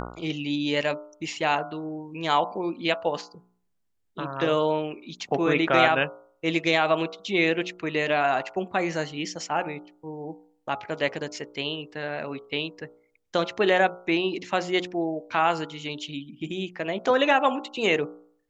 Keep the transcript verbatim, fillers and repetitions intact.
ele era viciado em álcool e aposta. Então, e tipo, ele ganhava, né? ele ganhava muito dinheiro, tipo, ele era tipo um paisagista, sabe? Tipo, lá pra década de setenta, oitenta. Então, tipo, ele era bem, ele fazia tipo casa de gente rica, né? Então ele ganhava muito dinheiro.